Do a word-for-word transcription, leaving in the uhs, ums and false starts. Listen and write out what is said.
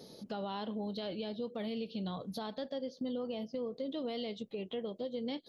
गवार हो जा या जो पढ़े लिखे ना हो, ज्यादातर इसमें लोग ऐसे होते हैं जो वेल एजुकेटेड होते हैं, जिन्हें